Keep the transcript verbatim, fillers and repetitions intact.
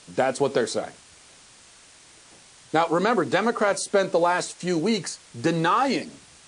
That's what they're saying. Now, remember, Democrats spent the last few weeks denying